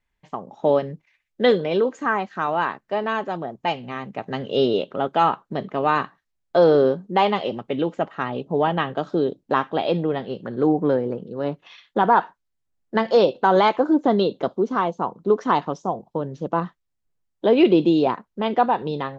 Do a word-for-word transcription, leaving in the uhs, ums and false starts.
สองคนหนึ่งในลูกชายเขาอ่ะก็น่าจะเหมือนแต่งงานกับนางเอกแล้วก็เหมือนกับว่าเออได้นางเอกมาเป็นลูกสะใภ้เพราะว่านางก็คือรักและเอ็นดูนางเอกเหมือนลูกเลยอะไรอย่างนี้เว้ยแล้วแบบนางเอกตอนแรกก็คือสนิทกับผู้ชายสองลูกชายเขาสองคนใช่ปะแล้วอยู่ดีๆอ่ะแม่งก็แบบมีนาง